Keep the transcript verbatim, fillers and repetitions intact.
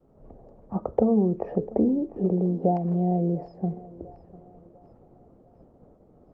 А кто лучше, ты или я, не Алиса?